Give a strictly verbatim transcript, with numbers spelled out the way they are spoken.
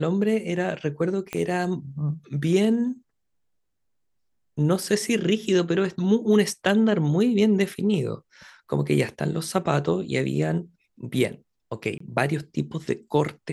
nombre era, recuerdo que era bien, no sé si rígido, pero es mu- un estándar muy bien definido. Como que ya están los zapatos y habían, bien, ok, varios tipos de corte